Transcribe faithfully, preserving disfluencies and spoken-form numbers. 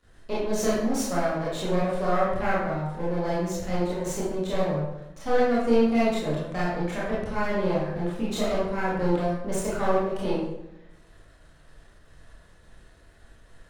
It was at Muswell that she read a florid paragraph in the ladies' page of the Sydney Journal, telling of the engagement of that intrepid pioneer and future empire builder, Mister Colin McKee.